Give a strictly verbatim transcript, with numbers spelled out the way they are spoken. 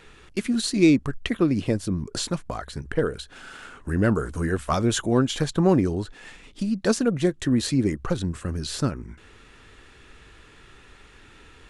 If you see a particularly handsome snuff-box in Paris, remember, though your father scorns testimonials, he doesn't object to receive a present from his son.